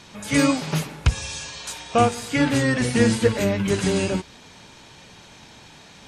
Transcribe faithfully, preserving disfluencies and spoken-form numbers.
You fuck your little sister and your little